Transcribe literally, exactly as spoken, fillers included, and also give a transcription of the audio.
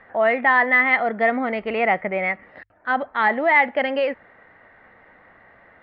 Oil डालना है और गर्म होने के लिए रख देना है। अब आलू ऐड करेंगे।